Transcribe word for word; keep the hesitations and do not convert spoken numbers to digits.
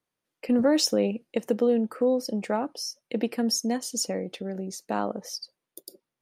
Conversely, if the balloon cools and drops, it becomes necessary to release ballast.